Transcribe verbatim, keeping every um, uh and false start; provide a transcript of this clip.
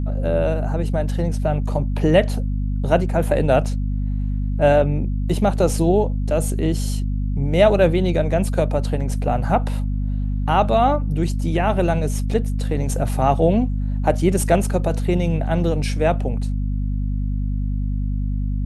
äh, habe ich meinen Trainingsplan komplett radikal verändert. Ähm, ich mache das so, dass ich mehr oder weniger einen Ganzkörpertrainingsplan habe, aber durch die jahrelange Split-Trainingserfahrung hat jedes Ganzkörpertraining einen anderen Schwerpunkt.